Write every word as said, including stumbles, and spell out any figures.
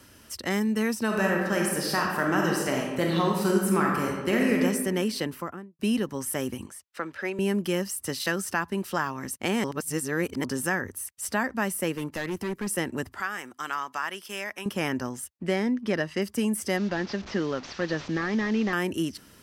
And there's no better place to shop for Mother's Day than Whole Foods Market. They're your destination for unbeatable savings. From premium gifts to show-stopping flowers and desserts. Start by saving thirty-three percent with Prime on all body care and candles. Then get a fifteen-stem bunch of tulips for just nine ninety-nine each.